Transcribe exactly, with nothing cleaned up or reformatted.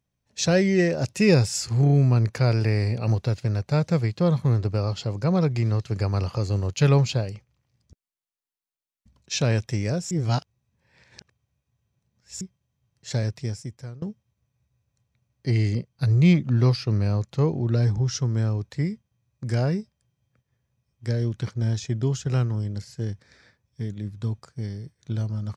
שי עטיאס הוא מנכ"ל עמותת ונתת, ואיתו אנחנו נדבר עכשיו גם על הגינות וגם על החזונות. שלום שי. שי עטיאס, שי עטיאס איתנו? אני לא שומע אותו, אולי הוא שומע אותי. גיא? גיא הוא טכנאי השידור שלנו, ינסה לבדוק למה אנחנו